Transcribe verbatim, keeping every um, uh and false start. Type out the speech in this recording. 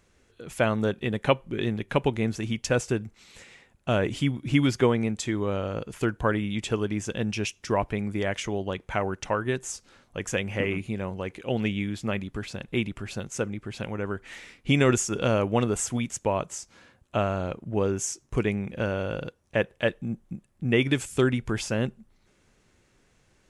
found that in a couple in a couple games that he tested, uh, he he was going into uh, third-party utilities and just dropping the actual like power targets, like saying, hey, mm-hmm. you know, like only use ninety percent, eighty percent, seventy percent, whatever. He noticed uh, one of the sweet spots uh, was putting uh, at at negative thirty percent.